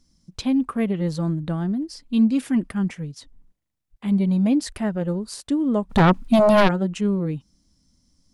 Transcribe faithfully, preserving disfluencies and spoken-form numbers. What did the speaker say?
ten creditors on the diamonds in different countries, and an immense capital still locked up in their other jewellery.